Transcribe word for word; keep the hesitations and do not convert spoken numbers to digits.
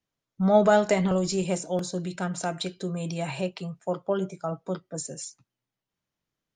Mobile technology has also become subject to media hacking for political purposes.